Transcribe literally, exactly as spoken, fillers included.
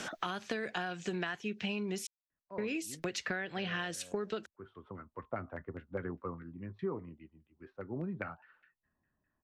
author of the Matthew Paine Mysteries, which currently has four books. Questo insomma è importante anche per dare un po' le dimensioni di, di questa comunità.